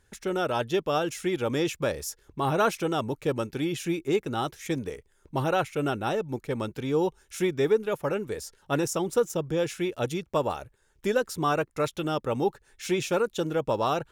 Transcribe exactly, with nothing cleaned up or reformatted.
મહારાષ્ટ્રના રાજ્યપાલ શ્રી રમેશ બૈસ, મહારાષ્ટ્રના મુખ્યમંત્રી શ્રી એકનાથ શિંદે, મહારાષ્ટ્રના નાયબ મુખ્યમંત્રીઓ શ્રી દેવેન્દ્ર ફડણવીસ અને સંસદ સભ્ય શ્રી અજિત પવાર, તિલક સ્મારક ટ્રસ્ટના પ્રમુખ શ્રી શરદચંદ્ર પવાર